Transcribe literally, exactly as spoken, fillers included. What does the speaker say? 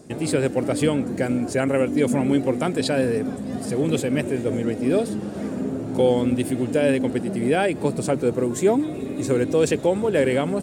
Beneficios de exportación que han, se han revertido de forma muy importante ya desde el segundo semestre del dos mil veintidós, con dificultades de competitividad y costos altos de producción, y sobre todo ese combo le agregamos